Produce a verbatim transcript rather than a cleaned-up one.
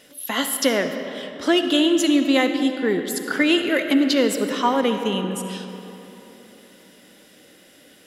Festive. Play games in your V I P groups. Create your images with holiday themes.